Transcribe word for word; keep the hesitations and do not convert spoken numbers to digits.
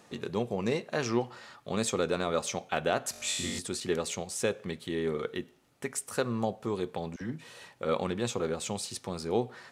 Donc on est à jour. On est sur la dernière version à date. Il existe aussi la version sept, mais qui est, euh, est extrêmement peu répandue. Euh, on est bien sur la version six point zéro.